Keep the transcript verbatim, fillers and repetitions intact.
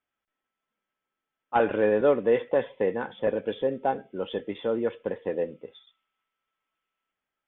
Alrededor de esta escena se representan los episodios precedentes.